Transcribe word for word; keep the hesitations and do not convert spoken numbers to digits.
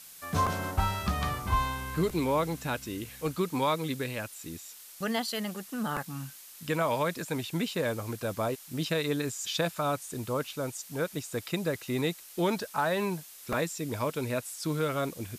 Guten Morgen, Tati. Und guten Morgen, liebe Herzis. Wunderschönen guten Morgen. Genau, heute ist nämlich Michael noch mit dabei. Michael ist Chefarzt in Deutschlands nördlichster Kinderklinik und allen fleißigen Haut- und Herz-Zuhörern und